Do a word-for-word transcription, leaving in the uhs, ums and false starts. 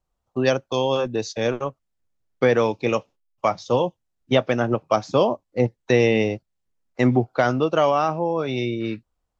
estudiar todo desde cero, pero que los pasó y apenas los pasó, este, en buscando trabajo y